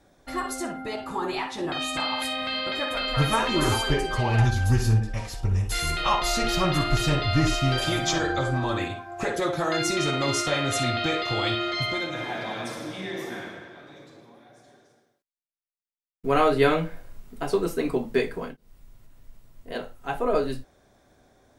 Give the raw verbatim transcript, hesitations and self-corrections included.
When it comes to Bitcoin, the action never stops. The value of Bitcoin has risen exponentially, up six hundred percent this year. Future of money. Cryptocurrencies, and most famously Bitcoin, have been in the headlines for years now. When I was young, I saw this thing called Bitcoin. And I thought I was just